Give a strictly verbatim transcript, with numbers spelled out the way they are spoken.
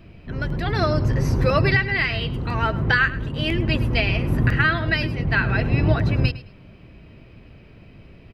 McDonald's strawberry lemonades are back in business. How amazing is that, right? If you've been watching me